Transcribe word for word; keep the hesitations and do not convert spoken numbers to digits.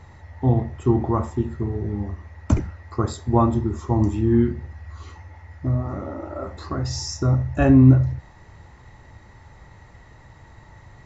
orthographical. Press one to do front view. Uh, press uh, N